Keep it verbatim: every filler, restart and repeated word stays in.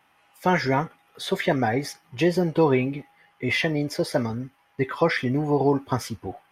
Fin juin, Sophia Myles, Jason Dohring et Shannyn Sossamon décrochent les nouveaux rôles principaux.